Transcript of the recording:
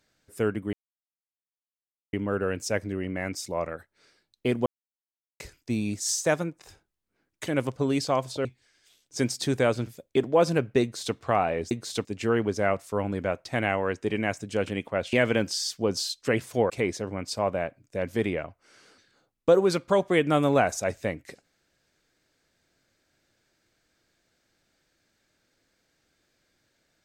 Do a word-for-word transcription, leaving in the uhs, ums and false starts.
third degree murder and second degree manslaughter. It was the seventh kind of a police officer since two thousand. It wasn't a big surprise. The jury was out for only about ten hours. They didn't ask the judge any questions. The evidence was straightforward. Case everyone saw that that video, but it was appropriate nonetheless, I think.